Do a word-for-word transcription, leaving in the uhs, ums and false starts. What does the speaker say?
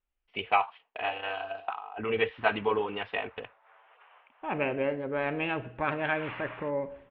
eh, all'Università di Bologna sempre. Vabbè, bene, beh, almeno parlerai un sacco